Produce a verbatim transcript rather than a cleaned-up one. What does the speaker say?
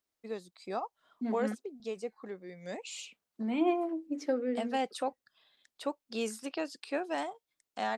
gözüküyor. Hı-hı. Orası bir gece kulübüymüş. Ne? Hiç haberim yok. Evet, çok çok gizli gözüküyor ve eğer